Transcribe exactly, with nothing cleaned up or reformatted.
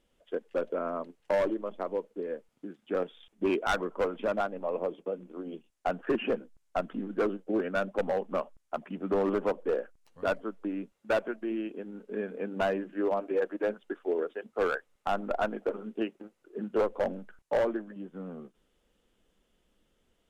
But um, all you must have up there is just the agriculture and animal husbandry and fishing. And people just go in and come out now. And people don't live up there. Right. That would be, that would be in, in, in my view, on the evidence before us, incorrect. And, and it doesn't take into account all the reasons